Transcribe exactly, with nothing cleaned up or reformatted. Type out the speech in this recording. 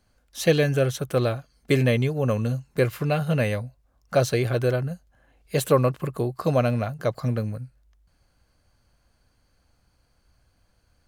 Challenger शाटोलआ बिरनायनि उनावनो बेरफ्रुना होनायाव गासै हादोरानो एस्ट्र'न'टफोरखौ खोमानांना गाबखांदोंमोन।